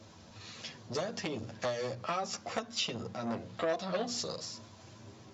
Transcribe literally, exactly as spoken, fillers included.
That is, I ask questions and got answers.